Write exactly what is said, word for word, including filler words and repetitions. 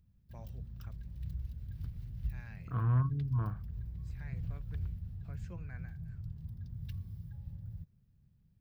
ป.หก ครับใช่อ๋อใช่เพราะเป็นเพราะช่วงนั้นอ่ะ